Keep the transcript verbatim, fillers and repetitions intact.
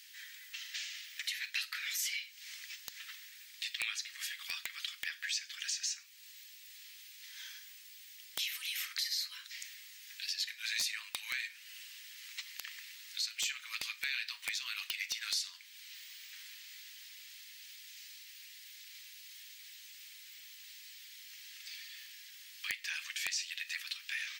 Tu vas pas recommencer. Dites-moi ce qui vous fait croire que votre père puisse être l'assassin. Qui voulez-vous que ce soit? C'est ce que nous essayons de prouver. Nous sommes sûrs que votre père est en prison alors qu'il est innocent. Rita, vous devez essayer d'aider votre père.